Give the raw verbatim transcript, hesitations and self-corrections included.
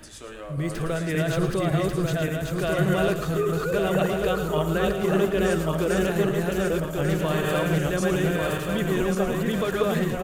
मी थोडा निराश होतो आहे कारण मला खरं काम ऑनलाईन पूर्ण करायला करायला आणि मी पडलो आहे.